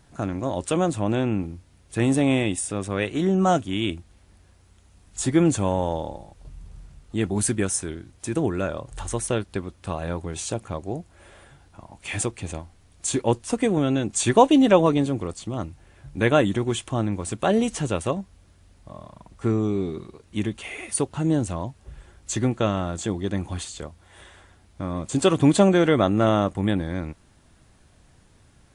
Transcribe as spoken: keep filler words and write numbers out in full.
하는 건 어쩌면 저는 제 인생에 있어서의 일 막이 지금 저의 모습이었을지도 몰라요. 다섯 살 때부터 아역을 시작하고 어, 계속해서 지, 어떻게 보면은 직업인이라고 하긴 좀 그렇지만 내가 이루고 싶어하는 것을 빨리 찾아서 어, 그 일을 계속하면서 지금까지 오게 된 것이죠. 어, 진짜로 동창들을 만나보면은